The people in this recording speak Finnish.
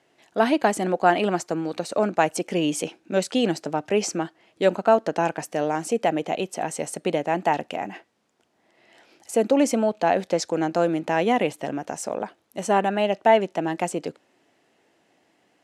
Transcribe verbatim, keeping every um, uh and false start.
Lahikaisen mukaan ilmastonmuutos on paitsi kriisi, myös kiinnostava prisma, jonka kautta tarkastellaan sitä, mitä itse asiassa pidetään tärkeänä. Sen tulisi muuttaa yhteiskunnan toimintaa järjestelmätasolla ja saada meidät päivittämään käsityksiä